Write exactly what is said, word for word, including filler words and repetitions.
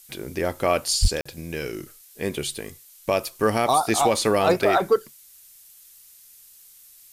the Akkads said no. Interesting. But perhaps I, this I, was around I, the... I could...